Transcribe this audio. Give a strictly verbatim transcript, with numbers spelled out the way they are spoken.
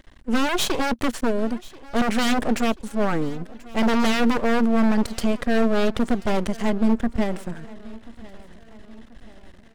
While she ate the food and drank a drop of wine, and allowed the old woman to take her away to the bed that had been prepared for her.